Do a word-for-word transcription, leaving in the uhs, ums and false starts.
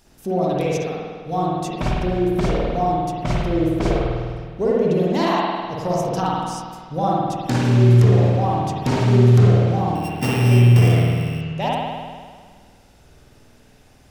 four on the bass drum. One, two, three, four. One, two, three, four. We're going to be doing that across the toms. One, two, three, four. One, two, three, four. One, two, three, four. That